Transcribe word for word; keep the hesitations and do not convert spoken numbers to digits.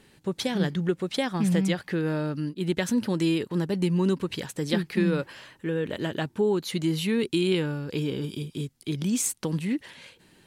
paupière, mmh. la double paupière, hein, mmh. c'est-à-dire que euh, il y a des personnes qui ont des qu'on appelle des monopaupières, c'est-à-dire mmh. que euh, le, la, la peau au-dessus des yeux est, euh, est, est, est, est lisse, tendue.